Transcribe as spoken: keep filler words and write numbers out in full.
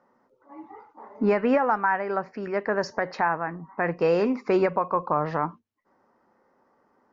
Hi havia la mare i la filla que despatxaven, perquè ell feia poca cosa.